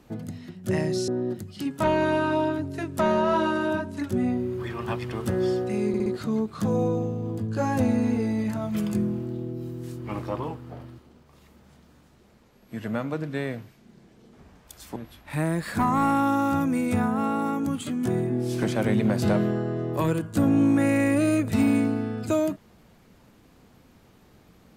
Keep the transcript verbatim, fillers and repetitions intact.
ऐसी बात बात में we don't have to do this. देखो खो गए हम यूं. Wanna cuddle? You remember the day? है खामियां मुझ में. Krisha really messed up. और तुम में भी तो